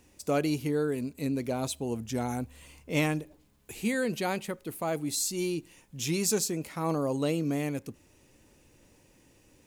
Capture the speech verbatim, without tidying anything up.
study here in, in the Gospel of John. And here in John chapter five, we see Jesus encounter a lame man at the